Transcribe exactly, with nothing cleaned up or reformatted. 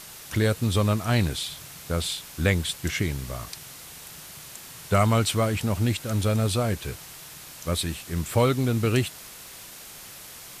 klärten, sondern eines, das längst geschehen war. Damals war ich noch nicht an seiner Seite. Was ich im folgenden Bericht